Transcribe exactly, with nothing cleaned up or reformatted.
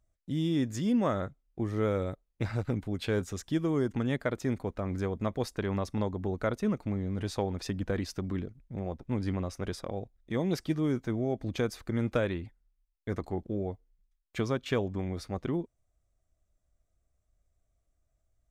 И Дима уже, получается, скидывает мне картинку там, где вот на постере у нас много было картинок, мы нарисованы, все гитаристы были, вот, ну, Дима нас нарисовал. И он мне скидывает его, получается, в комментарий. Я такой, о, что за чел, думаю, смотрю.